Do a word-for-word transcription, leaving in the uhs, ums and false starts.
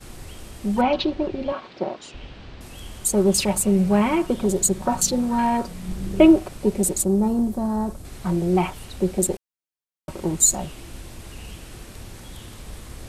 Where do you think you left it? So we're stressing where because it's a question word, think because it's a main verb, and left because it's also.